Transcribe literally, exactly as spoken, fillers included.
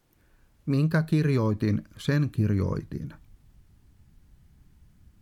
Minkä kirjoitin, sen kirjoitin.